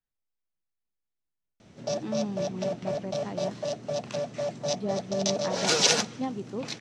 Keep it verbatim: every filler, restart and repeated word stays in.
Mhm, melihat dari peta ya. Jadi ada titiknya gitu?